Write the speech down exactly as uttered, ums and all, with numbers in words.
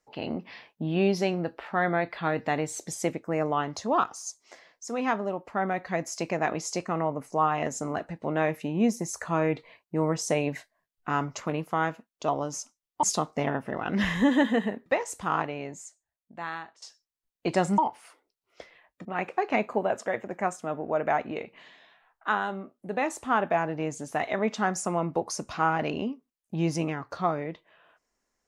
using the promo code that is specifically aligned to us. So we have a little promo code sticker that we stick on all the flyers and let people know if you use this code, you'll receive um, twenty-five dollars. I'll stop there, everyone. Best part is that it doesn't off. Like, okay, cool, that's great for the customer, but what about you? Um, the best part about it is, is that every time someone books a party using our code,